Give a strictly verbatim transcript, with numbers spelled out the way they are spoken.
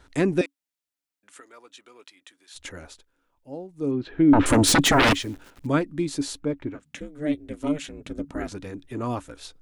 and they from eligibility to this trust. All those who, from situation, might be suspected of too great devotion to the President in office.